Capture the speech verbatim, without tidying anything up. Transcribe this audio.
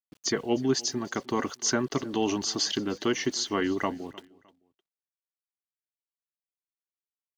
те области, на которых Центр должен сосредоточить свою работу.